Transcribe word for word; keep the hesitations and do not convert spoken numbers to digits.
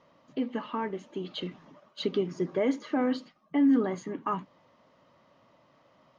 is the hardest teacher. She gives the test first and the lesson after.